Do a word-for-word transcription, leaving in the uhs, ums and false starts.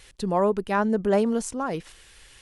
Tomorrow began the blameless life.